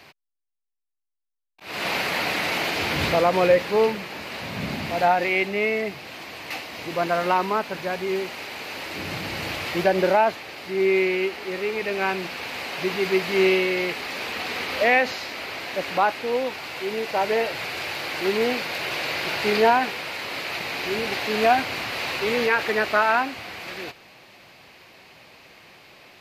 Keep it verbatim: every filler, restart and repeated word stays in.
Assalamualaikum. Pada hari ini di Bandara Lama terjadi hujan deras diiringi dengan biji-biji es, es batu. Ini cabai, ini buktinya, ini buktinya, ini kenyataan.